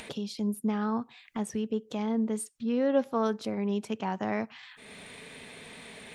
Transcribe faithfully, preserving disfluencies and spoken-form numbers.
now as we begin this beautiful journey together.